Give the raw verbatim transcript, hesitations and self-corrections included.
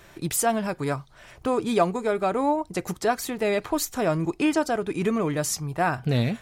입상을 하고요. 또 이 연구 결과로 이제 국제학술대회 포스터 연구 일 저자로도 이름을 올렸습니다. 네.